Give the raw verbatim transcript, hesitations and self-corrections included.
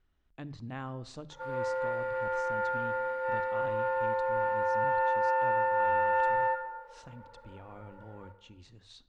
And now such grace God hath sent me, that I hate her as much as ever I loved her. Thanked be our Lord Jesus.